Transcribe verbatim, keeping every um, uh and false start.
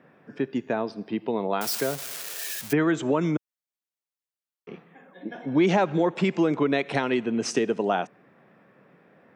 fifty thousand people in Alaska. There is one million. We have more people in Gwinnett County than the state of Alaska.